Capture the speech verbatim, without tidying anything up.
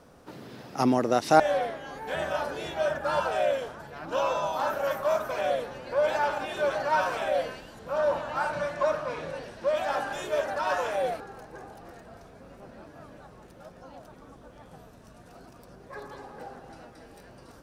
Amordazar. ¡De las libertades! ¡No al recorte! ¡De las libertades! ¡No al recorte! ¡De las libertades!